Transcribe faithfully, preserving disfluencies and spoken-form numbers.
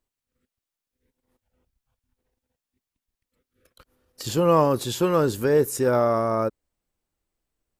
Ci sono, ci sono in Svezia